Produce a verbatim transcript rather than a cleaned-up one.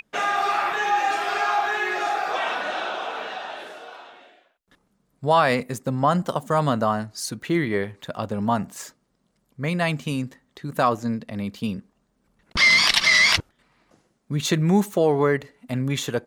Why is the month of Ramadan superior to other months? May nineteenth, two thousand eighteen. We should move forward and we should